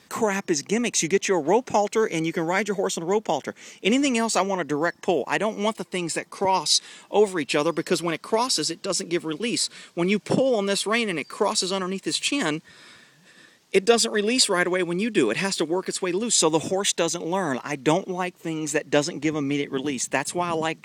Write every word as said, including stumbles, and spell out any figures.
crap is gimmicks. You get you a rope halter and you can ride your horse on a rope halter. Anything else, I want a direct pull. I don't want the things that cross over each other, because when it crosses, it doesn't give release. When you pull on this rein and it crosses underneath his chin, it doesn't release right away when you do. It has to work its way loose, so the horse doesn't learn. I don't like things that doesn't give immediate release. That's why I like